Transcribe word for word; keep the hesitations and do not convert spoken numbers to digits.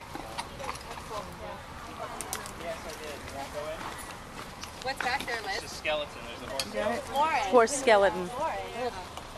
What's back there, Liz? It's a skeleton. There's a horse skeleton. Horse skeleton.